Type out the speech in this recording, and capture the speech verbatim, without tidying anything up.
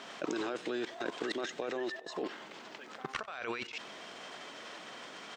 and then hopefully they put as much weight on as possible. Prior to each